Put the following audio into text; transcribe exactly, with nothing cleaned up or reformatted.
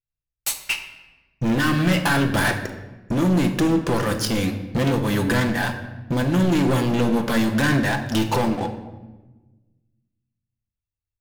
Nam me Albert nongo i tung poto ceng me lobo Uganda ma nongo i wang lobo pa Uganda gi Congo.